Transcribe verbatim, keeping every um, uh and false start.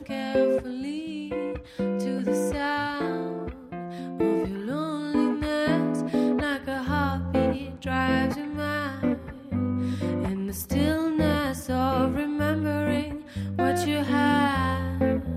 carefully to the sound of your loneliness, like a heartbeat drives your mind in the stillness of remembering what you had.